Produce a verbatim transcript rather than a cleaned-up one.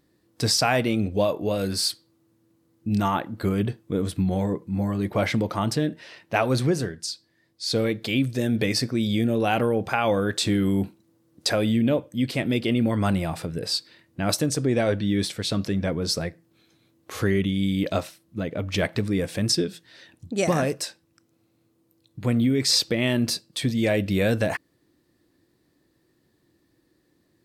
deciding what was not good, it was more morally questionable content, that was Wizards. So it gave them basically unilateral power to tell you, nope, you can't make any more money off of this. Now, ostensibly, that would be used for something that was like pretty uh, like objectively offensive. Yeah. But when you expand to the idea that